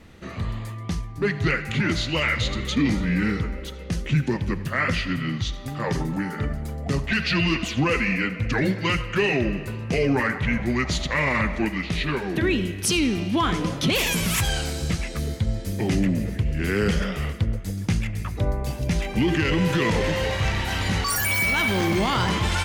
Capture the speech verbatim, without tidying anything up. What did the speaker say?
Make that kiss last until the end. Keep up the passion is how to win. Now get your lips ready and don't let go. All right, people, it's time for the show. Three, two, one, kiss. Oh, yeah. Look at him go. Level one.